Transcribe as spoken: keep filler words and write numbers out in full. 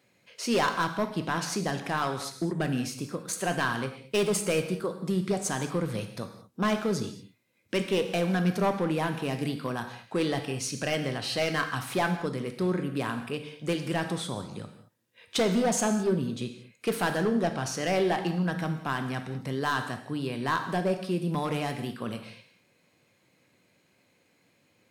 sia a pochi passi dal caos urbanistico, stradale ed estetico di Piazzale Corvetto. Ma è così, perché è una metropoli anche agricola, quella che si prende la scena a fianco delle torri bianche del Grato Soglio. C'è via San Dionigi, che fa da lunga passerella in una campagna puntellata qui e là da vecchie dimore agricole,